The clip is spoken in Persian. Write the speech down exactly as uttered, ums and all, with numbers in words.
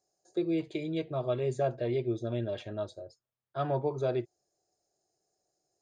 بگویید که این یک مقاله ضبط در یک روزنامه ناشناس است، اما بگذارید